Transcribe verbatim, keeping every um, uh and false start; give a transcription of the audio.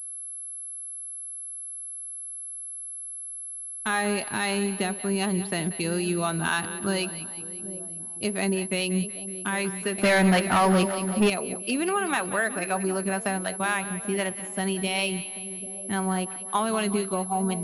I I definitely one hundred percent feel you on that. Like, if anything, I sit there and like I'll like yeah, even when I'm at work, like I'll be looking outside and I'm like, wow, I can see that it's a sunny day, and I'm like, all I want to do is go home and